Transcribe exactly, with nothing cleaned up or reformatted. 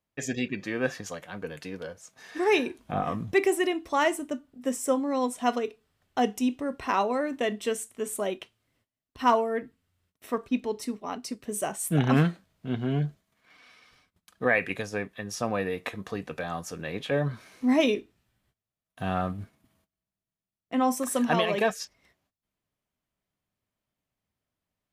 is that he could do this. He's like, I'm gonna do this. Right. Um, because it implies that the, the Silmarils have, like, a deeper power than just this, like, power for people to want to possess them. Mm-hmm. Mm-hmm. Right, because they, in some way, they complete the balance of nature. Right. Um. And also somehow, I mean, I like... guess...